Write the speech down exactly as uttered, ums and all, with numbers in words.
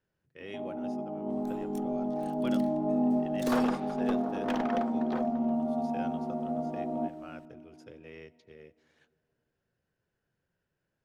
Okay, bueno, eso también me gustaría probar. Bueno, en eso les sucede a ustedes un poco como nos sucede a nosotros, no sé, con el mate, el dulce de leche,